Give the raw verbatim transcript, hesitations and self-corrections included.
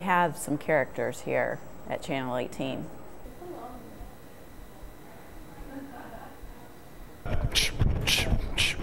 have some characters here at Channel eighteen.